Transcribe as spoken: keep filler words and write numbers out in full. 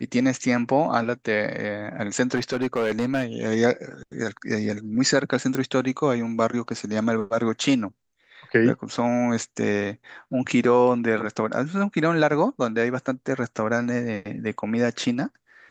y tienes tiempo, ándate eh, al centro histórico de Lima y, y, y- y el- muy cerca del centro histórico hay un barrio que se llama el barrio chino. Ok. sea, son este, un jirón de restaurantes, es un jirón largo donde hay bastantes restaurantes de, de comida china